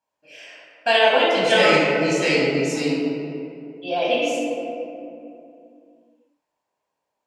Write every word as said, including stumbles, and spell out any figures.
But I went to He John stayed he stayed in DC? Yeah, he's